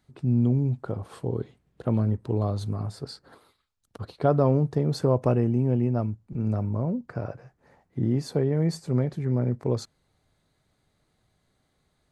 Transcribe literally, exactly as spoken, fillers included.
que nunca foi para manipular as massas. Porque cada um tem o seu aparelhinho ali na, na mão, cara. E isso aí é um instrumento de manipulação.